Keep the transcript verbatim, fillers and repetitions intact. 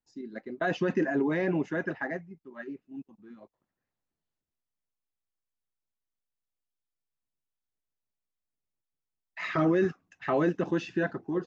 تفصيل. لكن بقى شويه الالوان وشويه الحاجات دي بتبقى ايه، فنون تطبيقيه اكتر. حاولت حاولت اخش فيها ككورس،